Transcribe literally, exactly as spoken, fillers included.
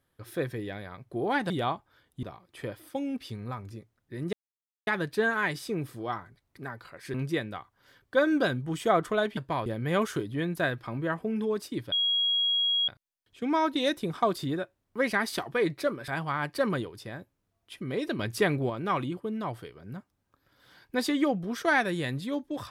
沸沸扬扬，国外的谣一岛却风平浪静，人家的真爱幸福啊，那可是能见到，根本不需要出来报，也没有水军在旁边烘托气氛。熊猫弟也挺好奇的，为啥小贝这么才华，这么有钱，却没怎么见过闹离婚闹绯闻呢？那些又不帅的，演技又不好